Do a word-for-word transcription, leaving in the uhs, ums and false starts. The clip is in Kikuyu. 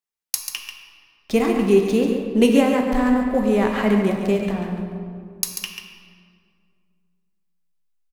Kĩrathi gĩkĩ nĩ gĩa gatano kũhĩa harĩ mĩaka ĩtano.